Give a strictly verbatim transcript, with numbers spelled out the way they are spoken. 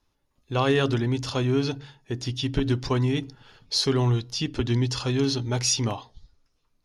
L'arrière de la mitrailleuse est équipé de poignées selon le type de mitrailleuse Maxima.